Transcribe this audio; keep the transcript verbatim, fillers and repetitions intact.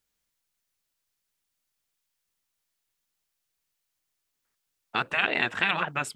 انت يعني تخيل واحد بس